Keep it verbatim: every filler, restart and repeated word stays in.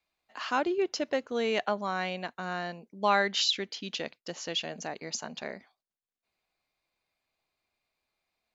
How do you typically align on large strategic decisions at your center?